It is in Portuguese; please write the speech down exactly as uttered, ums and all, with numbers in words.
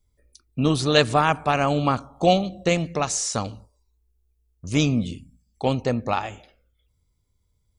nos levar para uma contemplação. Vinde, contemplai.